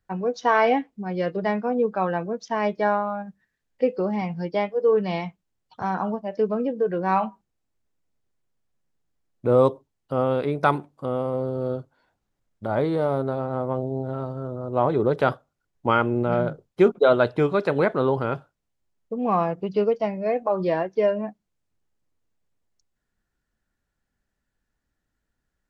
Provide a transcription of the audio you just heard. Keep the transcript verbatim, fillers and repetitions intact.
làm website á, mà giờ tôi đang có nhu cầu làm website cho cái cửa hàng thời trang của tôi nè. À, ông có thể tư vấn giúp tôi được không? Được, ờ, yên tâm, ờ, để ờ, Văn ờ, lo vụ đó cho. Mà Ừ, ờ, trước giờ là chưa có trang web nào luôn hả? đúng rồi, tôi chưa có trang web bao giờ hết trơn á.